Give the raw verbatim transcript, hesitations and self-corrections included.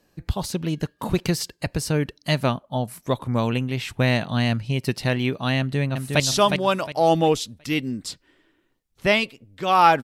Possibly the quickest episode ever of Rock and Roll English, where I am here to tell you I am doing a... Doing Someone a almost didn't. Thank God